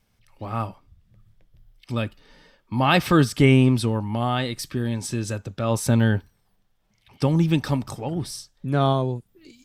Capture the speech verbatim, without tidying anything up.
Wow. Like my first games or my experiences at the Bell Center don't even come close. No.